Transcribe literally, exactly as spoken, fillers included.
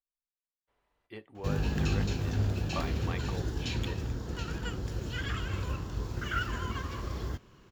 It was directed by Michael Schmidt.